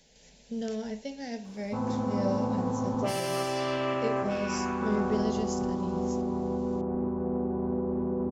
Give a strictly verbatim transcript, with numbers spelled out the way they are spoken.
No, I think I have a very clear answer to this. It was my religious studies.